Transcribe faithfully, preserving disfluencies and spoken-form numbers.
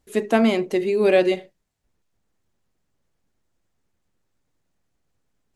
Perfettamente, figurati.